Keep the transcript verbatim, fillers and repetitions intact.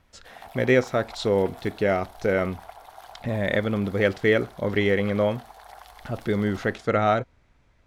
Med det sagt så tycker jag att eh, även om det var helt fel av regeringen då att be om ursäkt för det här,